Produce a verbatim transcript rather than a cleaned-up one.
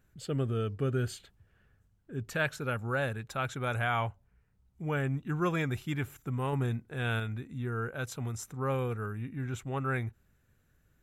some of the Buddhist texts that I've read, it talks about how when you're really in the heat of the moment and you're at someone's throat or you're just wondering